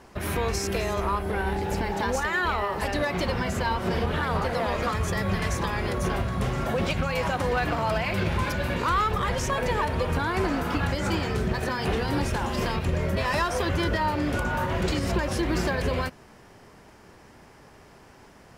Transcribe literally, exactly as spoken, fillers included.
Full-scale opera. It's fantastic. Wow. Yeah. I directed it myself and wow. I did the whole concept and I starred in it. So. Would you call yourself a workaholic? Um, I just like to have a good time and keep busy, and that's how I enjoy myself. So yeah, I also did um, Jesus Christ Superstar, the one.